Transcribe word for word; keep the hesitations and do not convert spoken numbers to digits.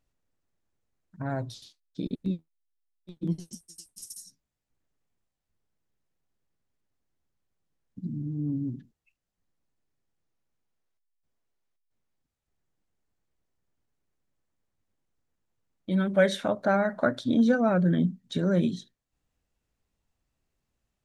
Aqui. Hum, E não pode faltar coquinha gelada, né? De leite.